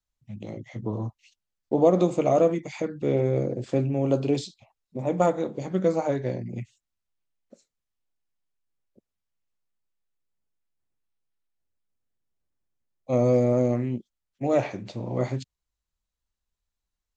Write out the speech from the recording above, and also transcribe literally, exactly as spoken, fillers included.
يعني بحبه. وبرضه في العربي بحب آه، فيلم ولاد رزق. بحب حاجة، بحب كذا حاجة يعني. آم، واحد هو واحد.